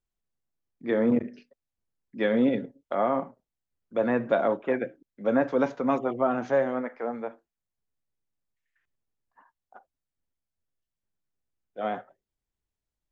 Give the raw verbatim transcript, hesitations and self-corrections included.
جميل. جميل، اه. بنات بقى وكده، بنات ولفت نظر بقى، انا فاهم انا الكلام ده. تمام.